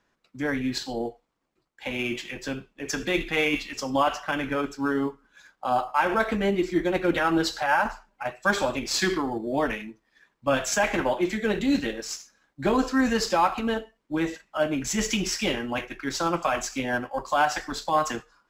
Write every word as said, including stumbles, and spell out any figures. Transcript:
very useful page. It's a it's a big page. It's a lot to kind of go through. Uh, I recommend if you're going to go down this path, I, first of all, I think it's super rewarding, but second of all, if you're going to do this, go through this document with an existing skin, like the personified skin or classic responsive,